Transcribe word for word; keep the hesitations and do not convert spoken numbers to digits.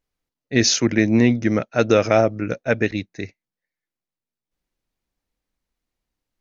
Et sous l'énigme adorable abrité